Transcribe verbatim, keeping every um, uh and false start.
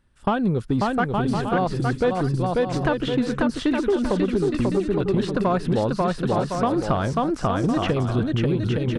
Finding of these factors in the bedroom establishes a considerable probability which the device was sometimes in the chambers of the chamber.